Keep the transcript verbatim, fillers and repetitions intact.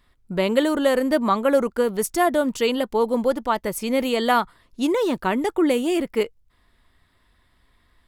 பெங்களூர்ல இருந்து மங்களூருக்கு விஸ்டாடோம் ட்ரெயின்ல போகும்போது பார்த்த சீனரி எல்லாம் இன்னும் என் கண்ணுக்குள்ளேயே இருக்கு.